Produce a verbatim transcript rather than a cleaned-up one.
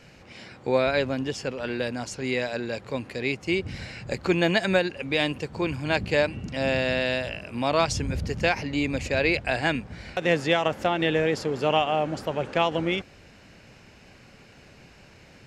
وأيضا جسر الناصرية الكونكريتي. كنا نأمل بأن تكون هناك مراسم افتتاح لمشاريع أهم. هذه الزيارة الثانية لرئيس الوزراء مصطفى الكاظمي.